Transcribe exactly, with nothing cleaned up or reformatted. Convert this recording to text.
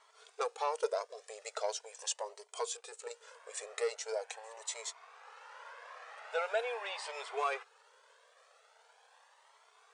Now, part of that will be because we've responded positively, we've engaged with our communities. There are many reasons why